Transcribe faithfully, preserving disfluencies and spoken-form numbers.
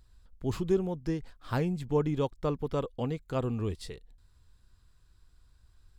পশুদের মধ্যে Heinz body রক্তাল্পতার অনেক কারণ রয়েছে।